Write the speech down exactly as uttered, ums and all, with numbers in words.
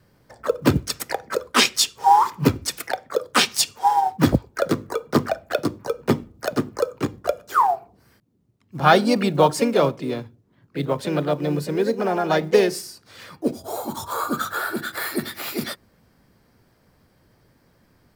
भाई ये beat boxing क्या होती है? बीट बॉक्सिंग मतलब अपने मुंह से म्यूजिक बनाना, लाइक दिस।